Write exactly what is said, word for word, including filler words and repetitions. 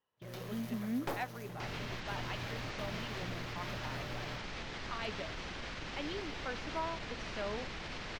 It was different Mhm. for everybody, but I hear so many women talk about it like, I don't. I mean, first of all, it's so